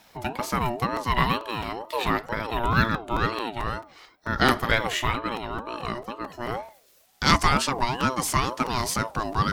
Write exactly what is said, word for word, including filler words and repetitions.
Di che szerintem ezen a regényen kizsákmányoló előbből előnyről általánosságban egy új játékoknál. Általánosabban igen, de szerintem ilyen szempontból